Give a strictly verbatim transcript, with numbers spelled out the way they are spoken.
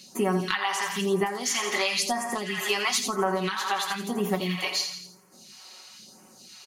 a las afinidades entre estas tradiciones por lo demás bastante diferentes.